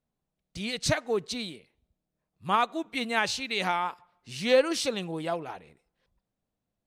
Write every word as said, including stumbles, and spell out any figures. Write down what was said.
ဒီအချက်ကိုကြည့်ရင်မာကုပညာရှိတွေဟာယေရုရှလင်ကိုရောက်လာတယ်